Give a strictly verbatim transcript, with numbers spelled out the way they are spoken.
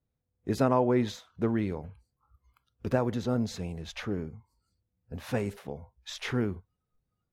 is not always the real, but that which is unseen is true, and faithful is true.